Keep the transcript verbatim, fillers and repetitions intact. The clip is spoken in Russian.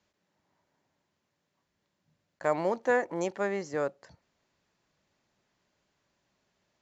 кому то не повезет